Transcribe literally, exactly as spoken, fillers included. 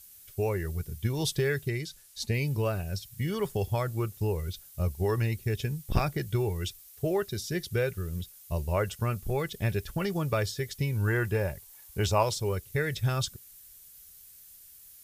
Foyer with a dual staircase, stained glass, beautiful hardwood floors, a gourmet kitchen, pocket doors, four to six bedrooms, a large front porch, and a twenty-one by sixteen rear deck. There's also a carriage house